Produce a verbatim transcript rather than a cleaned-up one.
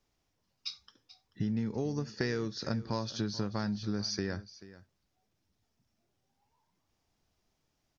He knew all the fields and pastures of Andalusia.